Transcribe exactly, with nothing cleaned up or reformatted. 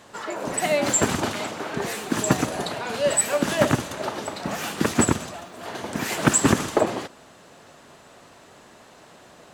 Okay. That was it. That was it.